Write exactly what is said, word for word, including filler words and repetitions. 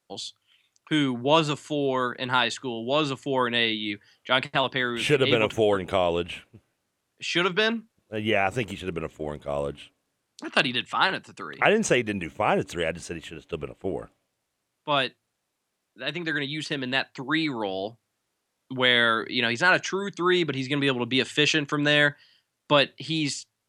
who was a four in high school, was a four in A A U. John Calipari was should have been a four in college. Should have been? Uh, yeah, I think he should have been a four in college. I thought he did fine at the three. I didn't say he didn't do fine at three. I just said he should have still been a four. But I think they're going to use him in that three role where, you know, he's not a true three, but he's going to be able to be efficient from there. But he's